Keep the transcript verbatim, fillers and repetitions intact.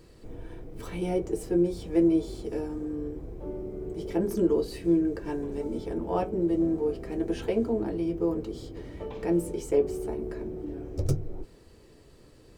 Freiheit ist für mich, wenn ich ähm, mich grenzenlos fühlen kann, wenn ich an Orten bin, wo ich keine Beschränkung erlebe und ich ganz ich selbst sein kann.